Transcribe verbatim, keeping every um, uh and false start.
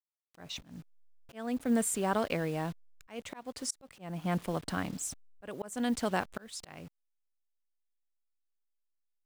freshman. Hailing from the Seattle area, I had traveled to Spokane a handful of times, but it wasn't until that first day